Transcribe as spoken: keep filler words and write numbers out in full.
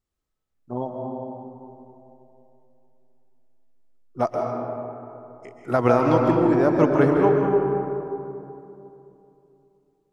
No, la, la verdad no tengo idea, pero por ejemplo,